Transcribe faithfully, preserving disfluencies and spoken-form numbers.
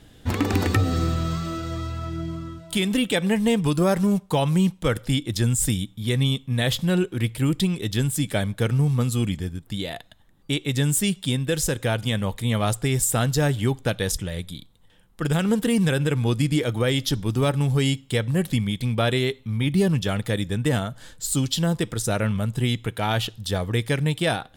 केंद्रीय कैबिनेट ने बुधवार ਨੂੰ ਕੌਮੀ ਭਰਤੀ ਏਜੰਸੀ ਯਾਨੀ ਨੈਸ਼ਨਲ ਰਿਕਰੂਟਿੰਗ ਏਜੰਸੀ ਕਾਇਮ ਕਰਨ ਨੂੰ ਮਨਜ਼ੂਰੀ ਦੇ ਦਿੱਤੀ ਹੈ। ਇਹ ਏਜੰਸੀ ਕੇਂਦਰ ਸਰਕਾਰ ਦੀਆਂ ਨੌਕਰੀਆਂ ਵਾਸਤੇ ਸਾਂਝਾ ਯੋਗਤਾ ਟੈਸਟ ਲਏਗੀ। ਪ੍ਰਧਾਨ ਮੰਤਰੀ ਨਰਿੰਦਰ ਮੋਦੀ ਦੀ ਅਗਵਾਈ 'ਚ ਬੁਧਵਾਰ ਨੂੰ ਹੋਈ ਕੈਬਨਿਟ ਦੀ ਮੀਟਿੰਗ ਬਾਰੇ ਮੀਡੀਆ ਨੂੰ ਜਾਣਕਾਰੀ ਦਿੰਦਿਆਂ ਸੂਚਨਾ ਤੇ ਪ੍ਰਸਾਰਣ ਮੰਤਰੀ ਪ੍ਰਕਾਸ਼ ਜਾਵੜੇਕਰ ਨੇ ਕਿਹਾ